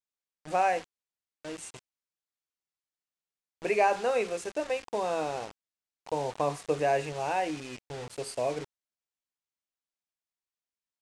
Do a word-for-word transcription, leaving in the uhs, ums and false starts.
Vai. Vai sim. Obrigado, não, e você também com a, com, com a sua viagem lá e com o seu sogro.